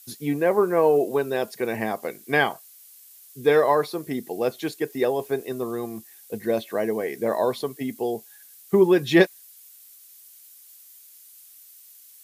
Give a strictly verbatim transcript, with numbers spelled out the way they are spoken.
You never know when that's going to happen. Now, there are some people, let's just get the elephant in the room addressed right away. There are some people who legit